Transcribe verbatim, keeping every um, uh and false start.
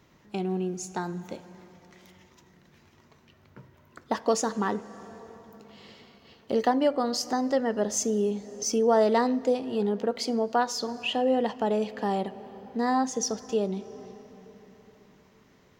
en un instante. Las cosas mal. El cambio constante me persigue. Sigo adelante y en el próximo paso ya veo las paredes caer. Nada se sostiene.